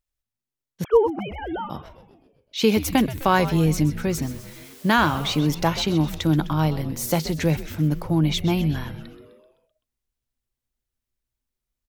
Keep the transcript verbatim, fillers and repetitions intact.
She had spent five years in prison. Now she was dashing off to an island set adrift from the Cornish mainland.